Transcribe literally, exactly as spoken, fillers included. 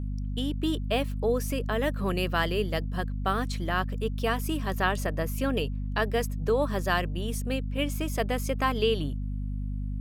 E P F O से अलग होने वाले लगभग पाँच लाख इक्यासी हज़ार सदस्यों ने अगस्त दो हज़ार बीस में फिर से सदस्यता ले ली।